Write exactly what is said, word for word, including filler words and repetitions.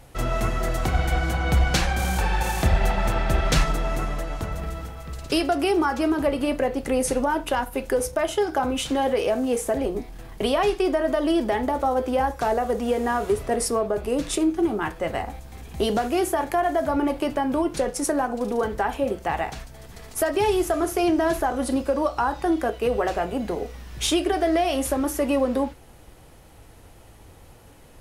ಈ ಬಗ್ಗೆ ಮಾಧ್ಯಮಗಳಿಗೆ ಪ್ರತಿಕ್ರಿಯಿಸಿರುವ traffic special commissioner MA Salim, ರಿಯಾಯಿತಿ ದರದಲ್ಲಿ ದಂಡ ಪಾವತಿಯ ಕಾಲಾವಧಿಯನ್ನು ವಿಸ್ತರಿಸುವ ಬಗ್ಗೆ ಚಿಂತನೆ ಮಾಡ್ತೇವೆ. ಈ ಬಗ್ಗೆ ಸರ್ಕಾರದ ಗಮನಕ್ಕೆ ತಂದು ಚರ್ಚಿಸಲಾಗುವುದು ಅಂತ ಹೇಳಿದ್ದಾರೆ. ಸದ್ಯ ಈ ಸಮಸ್ಯೆಯಿಂದ ಸಾರ್ವಜನಿಕರು ಆತಂಕಕ್ಕೆ ಒಳಗಾಗಿದ್ದು, ಶೀಘ್ರದಲ್ಲೇ ಈ ಸಮಸ್ಯೆಗೆ ಒಂದು